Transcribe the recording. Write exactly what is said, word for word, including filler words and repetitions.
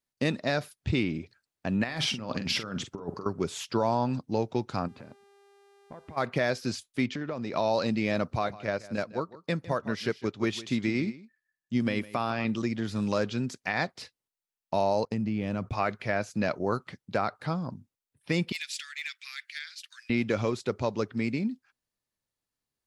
N F P, a national insurance broker with strong local content. Our podcast is featured on the All Indiana Podcast, Podcast Network, Network in partnership, partnership with Wish T V. You may, you may find Leaders and Legends at all indiana podcast network dot com. Thinking of starting a podcast or need to host a public meeting?